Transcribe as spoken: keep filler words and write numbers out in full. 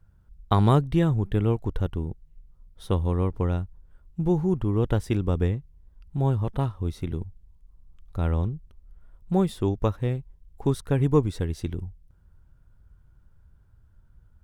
আমাক দিয়া হোটেলৰ কোঠাটো চহৰৰ পৰা বহু দূৰত আছিল বাবে মই হতাশ হৈছিলোঁ কাৰণ মই চৌপাশে খোজ কাঢ়িব বিচাৰিছিলোঁ।